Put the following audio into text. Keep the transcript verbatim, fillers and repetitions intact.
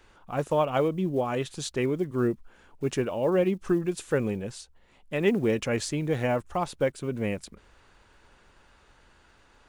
I thought I would be wise to stay with a group which had already proved its friendliness, and in which I seemed to have prospects of advancement.